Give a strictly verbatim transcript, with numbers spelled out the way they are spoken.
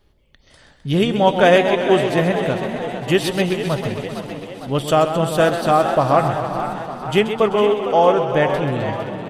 یہی موقع ہے کہ اس ذہن کا جس میں حکمت ہے، وہ ساتوں سر سات پہاڑ ہیں جن پر وہ عورت بیٹھی ہوئی ہے،